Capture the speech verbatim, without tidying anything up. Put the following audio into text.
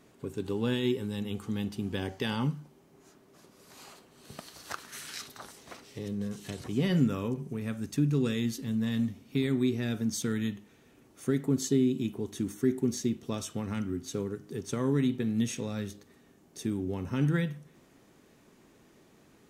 with a delay and then incrementing back down. And at the end, though, we have the two delays, and then here we have inserted frequency equal to frequency plus one hundred. So it's already been initialized to one hundred.